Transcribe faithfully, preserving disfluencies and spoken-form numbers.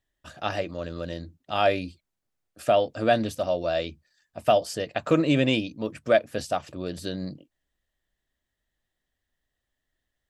I hate morning running. I felt horrendous the whole way. I felt sick. I couldn't even eat much breakfast afterwards. And